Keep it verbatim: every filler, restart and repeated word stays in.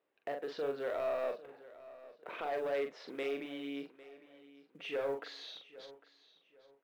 episodes are up, highlights, maybe, jokes,